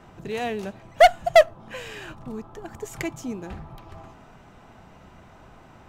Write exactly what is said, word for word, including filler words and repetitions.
Реально. Ой, ах ты скотина.